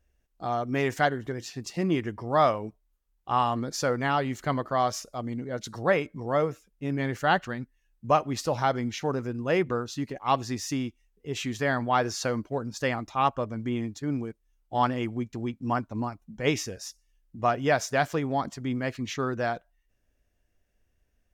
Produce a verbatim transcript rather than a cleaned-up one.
uh, manufacturing is going to continue to grow. Um, so now you've come across, I mean, that's great growth in manufacturing, but we still having shortage in labor. So you can obviously see issues there and why this is so important to stay on top of and be in tune with on a week to week, month to month basis. But yes, definitely want to be making sure that